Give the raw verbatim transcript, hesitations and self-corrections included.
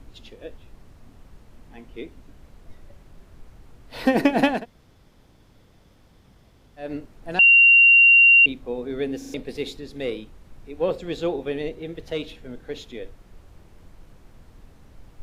It's church. Thank you. um, and people who were in the same position as me, it was the result of an invitation from a Christian.